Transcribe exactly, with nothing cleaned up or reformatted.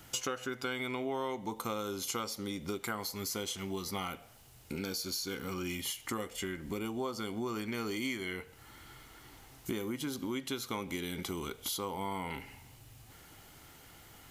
structured thing in the world, because trust me, the counseling session was not necessarily structured, but it wasn't willy-nilly either. Yeah, we just we just gonna get into it. So um